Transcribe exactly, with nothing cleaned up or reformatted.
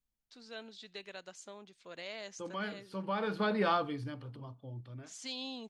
muitos anos de degradação de São, floresta, mai- né? são várias variáveis, né, para tomar conta, né? Sim,